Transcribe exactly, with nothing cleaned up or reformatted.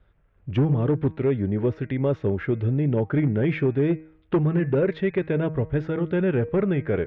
જો મારો પુત્ર યુનિવર્સિટીમાં સંશોધનની નોકરી નહીં શોધે તો મને ડર છે કે તેના પ્રોફેસરો તેને રેફર નહીં કરે.